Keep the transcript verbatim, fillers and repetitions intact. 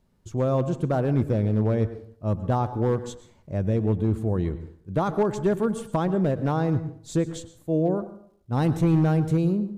as well, just about anything in the way of Dock Works, and they will do for you. The Dock Works difference, find them at nine six four, one nine one nine.